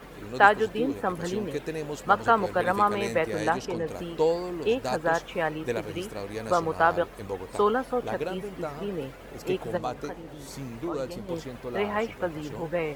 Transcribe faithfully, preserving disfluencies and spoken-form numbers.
ताजुद्दीन संभली ने मक्का मुकर्रमा में बैतुल्लाह के नज़दीक एक हज़ार छियालीस हिजरी व मुताबिक सोलह सौ छत्तीस ईस्वी में एक ज़मीन खरीदी और रिहाइश पजीर हो गए।